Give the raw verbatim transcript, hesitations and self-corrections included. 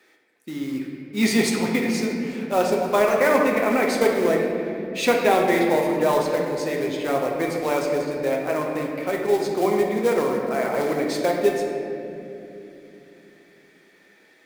the easiest way to uh, simplify it. Like, I don't think, I'm not expecting, like, shut down baseball from Dallas Keuchel to save his job. Like Vince Velasquez did that. I don't think Keuchel's going to do that, or I, I wouldn't expect it.